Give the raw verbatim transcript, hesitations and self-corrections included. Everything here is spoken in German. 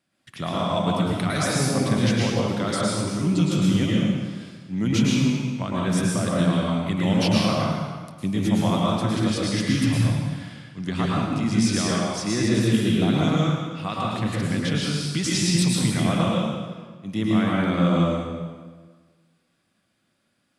Klar, aber die Begeisterung von Tennissport, die Begeisterung von unseren Turnieren in München war in den letzten beiden Jahren enorm stark. In dem Format natürlich, was wir gespielt haben. Und wir hatten dieses Jahr sehr, sehr viele lange, hart erkämpfte Matches bis hin zum Finale, in dem ein